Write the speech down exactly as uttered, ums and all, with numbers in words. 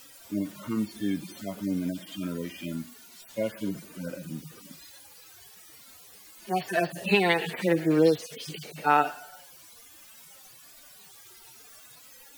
when it comes to discipling the next generation, especially with the threat of indifference? Yes, as a parent, I could be really strategic about